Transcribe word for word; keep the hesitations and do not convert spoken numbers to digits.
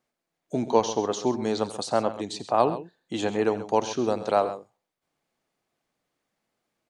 Un cos sobresurt més en façana principal i genera un porxo d'entrada.